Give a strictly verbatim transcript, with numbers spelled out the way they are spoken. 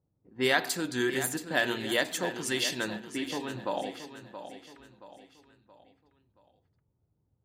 The actual duties depend on the actual position and people involved.